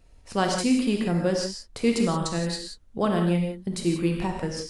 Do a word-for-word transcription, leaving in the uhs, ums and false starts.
Slice two cucumbers, two tomatoes, one onion and two green peppers.